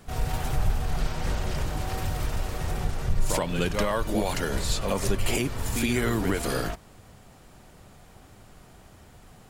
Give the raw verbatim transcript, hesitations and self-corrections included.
From the dark waters of the Cape Fear River